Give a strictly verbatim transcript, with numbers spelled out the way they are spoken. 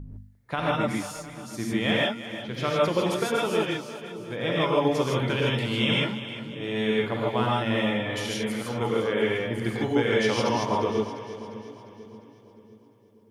קנאביס סי בי אן, שאפשר ליצור בדיספנסרים, והם לא מוצרים יותר ערכיים, כמובן שנבדקו בשלוש מעבדות.